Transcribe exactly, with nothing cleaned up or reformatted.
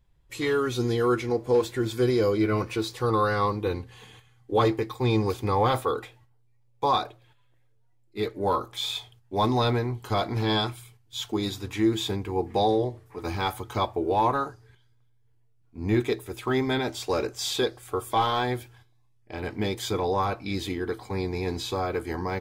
appears in the original poster's video. You don't just turn around and wipe it clean with no effort. But it works. One lemon cut in half, squeeze the juice into a bowl with a half a cup of water, nuke it for three minutes, let it sit for five, and it makes it a lot easier to clean the inside of your microwave.